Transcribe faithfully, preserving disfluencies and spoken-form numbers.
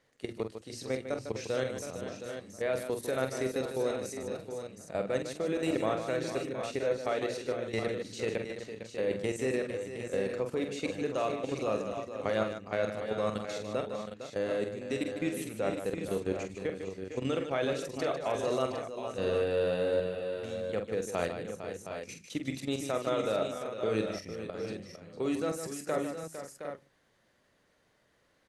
Kesinlikle hoşlanan insanlar veya sosyal anksiyete olan insanlar. Ben hiç böyle değilim. Arkadaşlarımla bir şeyler paylaşırım, yerim, içerim, e, gezerim. E, kafayı bir şekilde dağıtmamız lazım hayat, hayatın olağan akışında. E, gündelik bir sürü dertlerimiz oluyor çünkü. Bunları paylaştıkça azalan e, yapıya sahip. Ki bütün insanlar da öyle düşünüyor bence. O yüzden sık sık